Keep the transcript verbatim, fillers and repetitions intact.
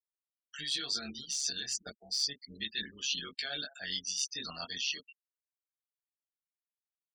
Plusieurs indices laissent à penser qu'une métallurgie locale a existé dans la région.